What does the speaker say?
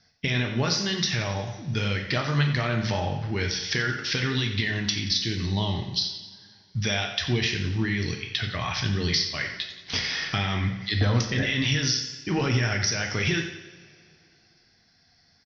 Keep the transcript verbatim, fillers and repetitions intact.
And it wasn't until the government got involved with federally guaranteed student loans that tuition really took off and really spiked. Um, you don't? And, and his, well, yeah, exactly. His,